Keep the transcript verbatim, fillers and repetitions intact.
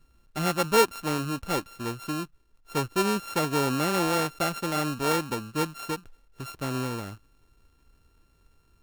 I have a boatswain who pipes, Lucy, so things shall go man-o'-war fashion on board the good ship Hispaniola.